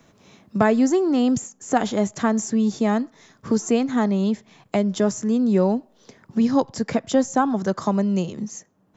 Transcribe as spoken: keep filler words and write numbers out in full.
by using names such as Tan Swie Hian Hussein Haniff and Joscelin Yeo we hope to capture some of the common names